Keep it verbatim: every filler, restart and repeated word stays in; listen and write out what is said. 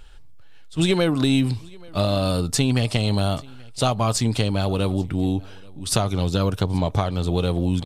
So we was getting ready to leave. Uh, the team had came out. Softball team came out. Whatever. Whoop de whoop. We was talking. I was there with a couple of my partners or whatever. We was